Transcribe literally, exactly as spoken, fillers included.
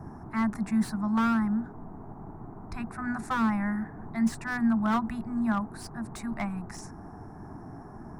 Add the juice of a lime. Take from the fire and stir in the well-beaten yolks of two eggs.